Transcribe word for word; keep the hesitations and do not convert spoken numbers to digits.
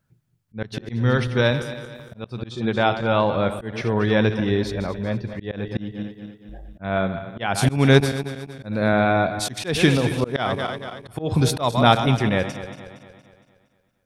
dat je immersed bent. En dat het dus inderdaad wel uh, virtual reality is en augmented reality. Um, ja, ze noemen het een uh, succession of uh, ja, de volgende stap naar het internet.